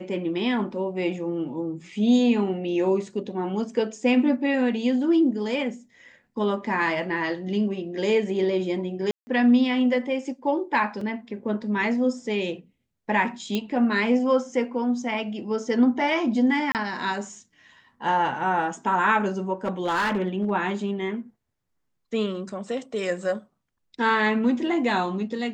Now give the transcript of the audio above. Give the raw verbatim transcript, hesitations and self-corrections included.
entretenimento, ou vejo um, um filme, ou escuto uma música, eu sempre priorizo o inglês, colocar na língua inglesa e legenda em inglês, para mim ainda ter esse contato, né? Porque quanto mais você pratica, mais você consegue, você não perde, né? As, a, as palavras, o vocabulário, a linguagem, né? Sim, com certeza. Ah, é muito legal, muito legal.